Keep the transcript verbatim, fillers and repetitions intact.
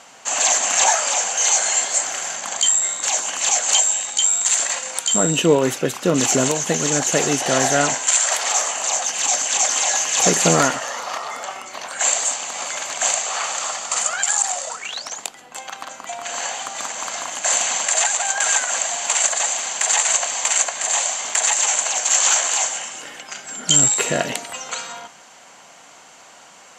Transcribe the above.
Not even sure what we're supposed to do on this level. I think we're going to take these guys out. Take some of that. Okay.